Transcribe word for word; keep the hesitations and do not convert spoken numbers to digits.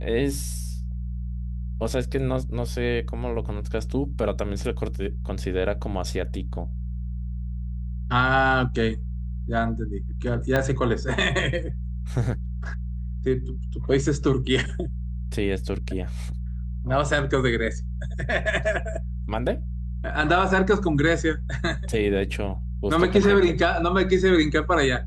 Es, o sea, es que no, no sé cómo lo conozcas tú, pero también se le corte- considera como asiático. Ah, ok. Ya entendí. Ya, ya sé cuál es. Sí, tu, tu país es Turquía. Sí, es Turquía. Andaba cerca de Grecia. ¿Mande? Andaba cerca con Grecia. Sí, de hecho, No justo me quise pensé que... brincar, no me quise brincar para allá.